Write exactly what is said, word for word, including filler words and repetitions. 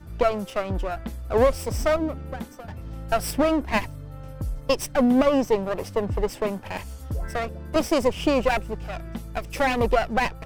game changer. Arusa's so much better. Our swing path, it's amazing what it's done for the swing path. So this is a huge advocate of trying to get back